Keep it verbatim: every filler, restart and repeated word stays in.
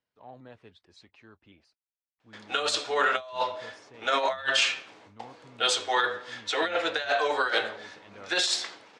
All methods to secure peace. No support at all, no arch, no support. So we're going to put that over it. This